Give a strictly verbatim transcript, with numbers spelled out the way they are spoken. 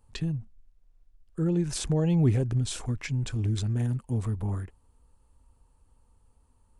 Tin. Early this morning we had the misfortune to lose a man overboard.